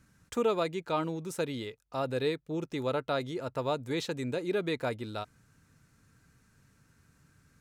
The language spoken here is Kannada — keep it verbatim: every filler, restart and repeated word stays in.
ನಿಷ್ಠುರವಾಗಿ ಕಾಣುವುದು ಸರಿಯೇ, ಆದರೆ ಪೂರ್ತಿ ಒರಟಾಗಿ ಅಥವಾ ದ್ವೇಷದಿಂದ ಇರಬೇಕಾಗಿಲ್ಲ.